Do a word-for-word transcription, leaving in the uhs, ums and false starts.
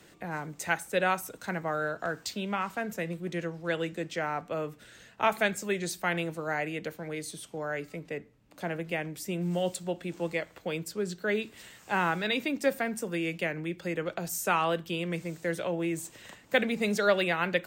um, tested us, kind of our, our team offense. I think we did a really good job of offensively just finding a variety of different ways to score. I think that kind of, again, seeing multiple people get points was great. Um, and I think defensively, again, we played a, a solid game. I think there's always going to be things early on to